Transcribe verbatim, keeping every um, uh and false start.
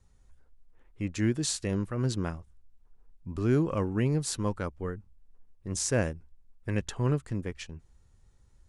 He drew the stem from his mouth, blew a ring of smoke upward, and said, in a tone of conviction,